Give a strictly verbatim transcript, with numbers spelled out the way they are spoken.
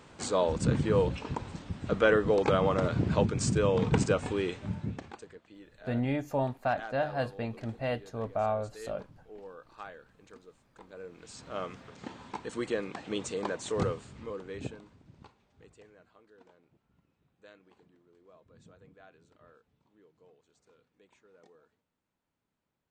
results. I feel a better goal that I want to help instill is definitely to compete. The new form factor has been compared to a bar of soap. Or higher in terms of competitiveness. Um, if we can maintain that sort of motivation, maintain that hunger, then then we can do really well. But so I think that is our real goal, just to make sure that we're